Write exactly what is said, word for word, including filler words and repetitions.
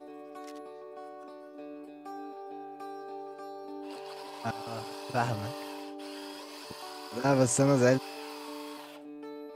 آه، فاهمك. لا بس انا زعلت